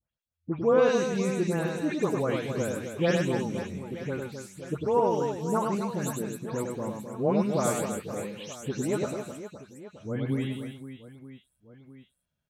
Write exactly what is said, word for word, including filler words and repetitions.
The word is used in a different way to general meaning because the ball is not intended to go from one side of the pitch to the other. When we